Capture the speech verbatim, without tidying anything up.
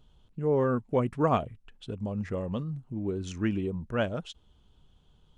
"You're quite right," said Moncharmin, who was really impressed.